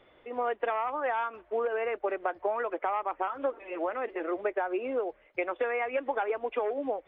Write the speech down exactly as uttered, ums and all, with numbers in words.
del trabajo ya pude ver por el balcón lo que estaba pasando, que bueno, el derrumbe que ha habido, que no se veía bien porque había mucho humo